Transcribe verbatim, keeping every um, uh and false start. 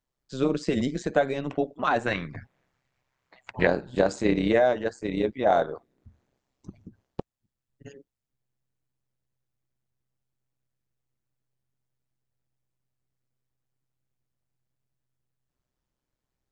Tesouro Selic você está ganhando um pouco mais ainda. Já, já seria, já seria viável.